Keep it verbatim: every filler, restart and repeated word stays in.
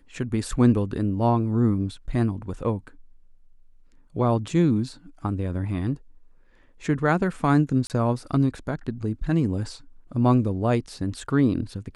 should be swindled in long rooms paneled with oak, while Jews, on the other hand, should rather find themselves unexpectedly penniless among the lights and screens of the